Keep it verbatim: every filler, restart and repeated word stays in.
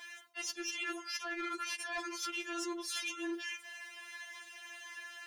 Es geschehen Umsteiger des Universums.